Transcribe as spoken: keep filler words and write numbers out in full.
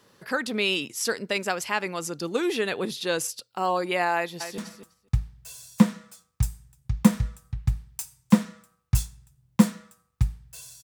occurred to me certain things I was having was a delusion. It was just, oh yeah, I just... I just